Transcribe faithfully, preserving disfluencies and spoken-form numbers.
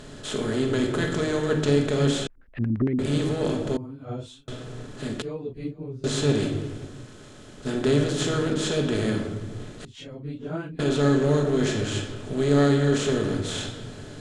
So he may quickly overtake us and bring evil upon us and kill the people of the city. Then David's servant said to him, It shall be done as our Lord wishes. We are your servants.